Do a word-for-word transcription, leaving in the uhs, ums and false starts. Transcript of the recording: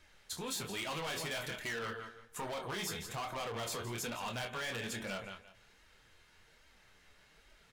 exclusively. Otherwise, he'd have to appear for what reasons? Talk about a wrestler who isn't on that brand and isn't going to